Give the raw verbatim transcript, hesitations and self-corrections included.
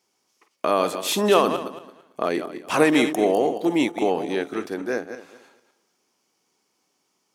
어, 신년 어, 바람이 있고 꿈이 있고 예 그럴 텐데